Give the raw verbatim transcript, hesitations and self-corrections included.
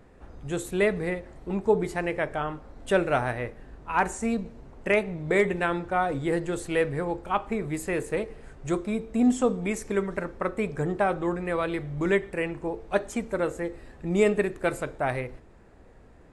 जो स्लेब है उनको बिछाने का काम चल रहा है। आरसी ट्रैक बेड नाम का यह जो स्लेब है वो काफ़ी विशेष है, जो कि तीन सौ बीस किलोमीटर प्रति घंटा दौड़ने वाली बुलेट ट्रेन को अच्छी तरह से नियंत्रित कर सकता है।